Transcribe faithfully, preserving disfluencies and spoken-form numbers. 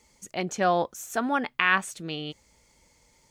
until someone asked me,